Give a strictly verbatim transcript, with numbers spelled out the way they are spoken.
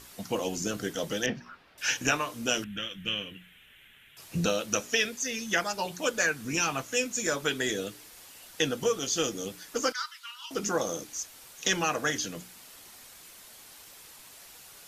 and put Ozempic up in it. Y'all know the the the the the Fenty. Y'all not gonna put that Rihanna Fenty up in there in the booger sugar. It's like I be doing all the drugs in moderation of.